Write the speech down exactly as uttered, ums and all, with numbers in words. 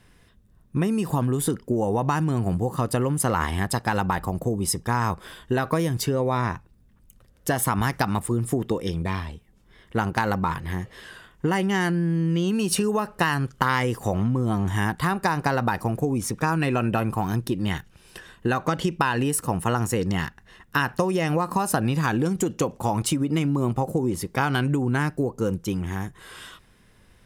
ไม่มีความรู้สึกกลัวว่าบ้านเมืองของพวกเขาจะล่มสลายฮะจากการระบาดของโควิด สิบเก้า แล้วก็ยังเชื่อว่าจะสามารถกลับมาฟื้นฟูตัวเองได้หลังการระบาดฮะรายงานนี้มีชื่อว่าการตายของเมืองฮะท่ามกลางการระบาดของโควิด สิบเก้า ในลอนดอนของอังกฤษเนี่ยแล้วก็ที่ปารีสของฝรั่งเศสเนี่ยอาจโต้แย้งว่าข้อสันนิษฐานเรื่องจุดจบของชีวิตในเมืองเพราะโควิด สิบเก้า นั้นดูน่ากลัวเกินจริงฮะ